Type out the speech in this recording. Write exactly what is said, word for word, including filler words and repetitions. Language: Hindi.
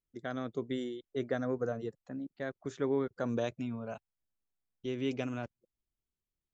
दिखाना हो तो भी एक गाना वो बता दिया, पता नहीं क्या कुछ लोगों का कम बैक नहीं हो रहा, ये भी एक गाना बना।